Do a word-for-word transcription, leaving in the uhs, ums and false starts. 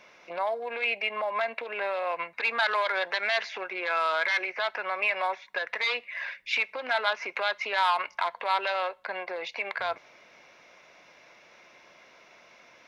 noului din momentul primelor demersuri realizate în o mie nouă sute trei și până la situația actuală, când știm că